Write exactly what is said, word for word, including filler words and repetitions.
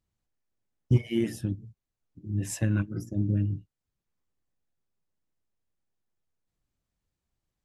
Isso, de cenários também.